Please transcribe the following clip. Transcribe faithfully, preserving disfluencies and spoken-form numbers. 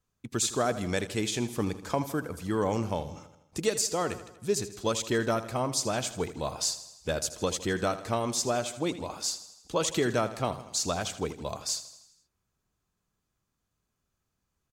We prescribe you medication from the comfort of your own home. To get started, visit plushcare.com slash weight loss. That's plushcare.com slash weight loss. plushcare.com slash weight loss.